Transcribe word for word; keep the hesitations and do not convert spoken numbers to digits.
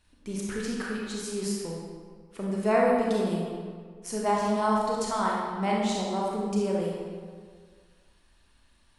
these pretty creatures useful from the very beginning, so that in after time men shall love them dearly.